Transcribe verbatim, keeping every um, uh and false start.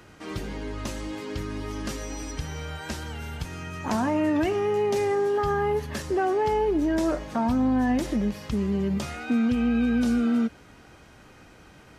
I realize the way your eyes deceive me.